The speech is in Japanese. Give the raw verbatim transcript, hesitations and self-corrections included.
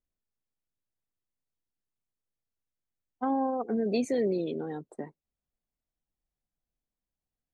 ああ、あのディズニーのやつ。